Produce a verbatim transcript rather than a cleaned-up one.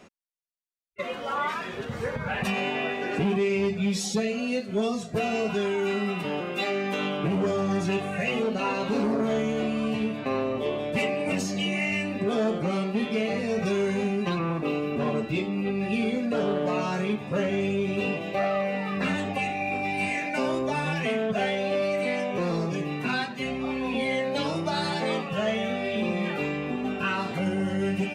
Who did you say it was, brother? Who was it failed by the rain? Didn't whiskey and blood run together? Or didn't hear nobody pray? I didn't hear nobody pray, brother. I didn't hear nobody pray. I heard